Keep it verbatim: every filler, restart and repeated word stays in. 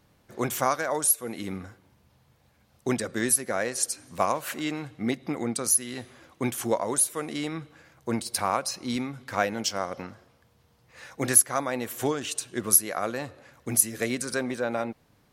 und fahre aus von ihm. Und der böse Geist warf ihn mitten unter sie und fuhr aus von ihm und tat ihm keinen Schaden. Und es kam eine Furcht über sie alle, und sie redeten miteinander